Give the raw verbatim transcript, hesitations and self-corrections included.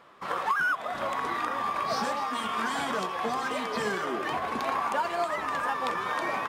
sixty-three to forty-two.